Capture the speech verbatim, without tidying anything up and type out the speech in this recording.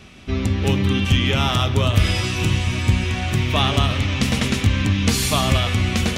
Outro dia a água fala, fala.